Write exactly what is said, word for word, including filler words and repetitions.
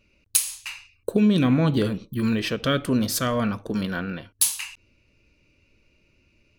kumi na moja jumlisha tatu ni sawa na kumi na nne.